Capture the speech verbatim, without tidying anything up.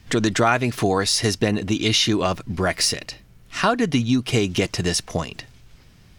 The driving force has been the issue of Brexit. How did the U K get to this point?